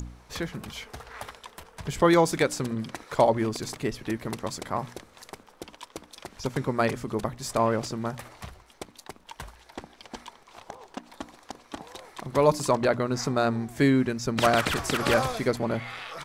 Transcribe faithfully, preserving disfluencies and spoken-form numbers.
Efficient. We should probably also get some car wheels just in case we do come across a car. Because I think we might if we go back to Starry or somewhere. I've got lots of zombie aggro and some um, food and some wear kits over here if you guys want to